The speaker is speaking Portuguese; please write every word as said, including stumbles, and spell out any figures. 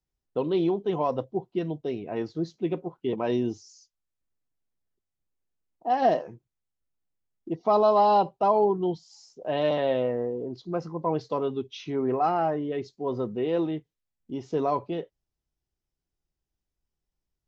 Então nenhum tem roda. Por que não tem? Aí eles não explicam por quê, mas. É, e fala lá, tal, nos, é, eles começam a contar uma história do tio e lá, e a esposa dele, e sei lá o quê.